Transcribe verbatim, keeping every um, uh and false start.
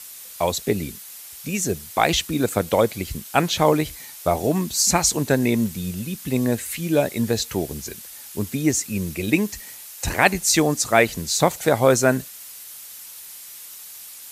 aus Berlin. Diese Beispiele verdeutlichen anschaulich, warum SaaS-Unternehmen die Lieblinge vieler Investoren sind und wie es ihnen gelingt, traditionsreichen Softwarehäusern